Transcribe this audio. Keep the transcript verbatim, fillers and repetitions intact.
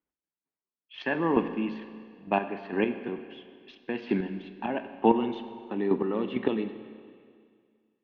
Several of these "Bagaceratops" specimens are at Poland's Paleontological Institute.